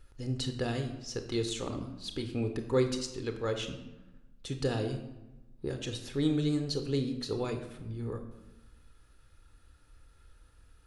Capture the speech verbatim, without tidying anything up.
"Then today," said the astronomer, speaking with the greatest deliberation, "today we are just three millions of leagues away from Europe."